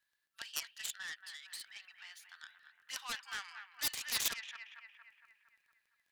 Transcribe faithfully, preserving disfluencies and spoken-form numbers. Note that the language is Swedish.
Vad heter sån här tyg som hänger på hästarna? Det har ett namn. Nu tycker jag så.